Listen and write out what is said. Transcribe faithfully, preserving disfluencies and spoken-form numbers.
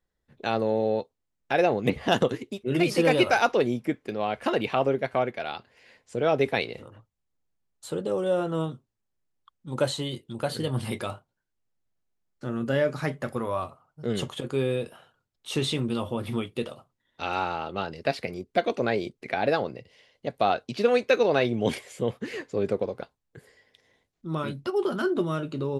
あの、あれだもんね。あの、一寄り回出かけた道だけだから。後に行くってのはかなりハードルが変わるから、それはでかいね。うん。それで俺はあの、昔、昔でもないか。あの、大学入った頃は、うん。ちょくちょく中心部の方にも行ってたわ。ああ、まあね、確かに行ったことないってか、あれだもんね。やっぱ、一度も行ったことないもんね。そう、そういうとことか。まあ、い行ったことは何度もあるけど、